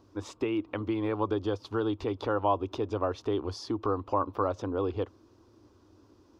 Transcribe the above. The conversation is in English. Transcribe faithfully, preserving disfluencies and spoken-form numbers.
the state, and being able to just really take care of all the kids of our state was super important for us and really hit